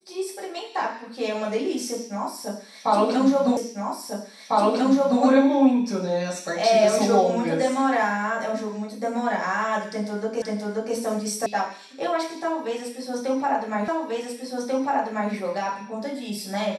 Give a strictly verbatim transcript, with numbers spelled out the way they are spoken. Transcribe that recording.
de experimentar, porque é uma delícia. Nossa, falam que é um jogo... Du... Nossa, falam que é um jogo dura muito, né? As partidas é, são longas. É um jogo longas. muito demorado, é um jogo muito demorado, tem toda, tem toda a questão de estar. Eu acho que talvez as pessoas tenham parado mais, talvez as pessoas tenham parado mais de jogar por conta disso, né?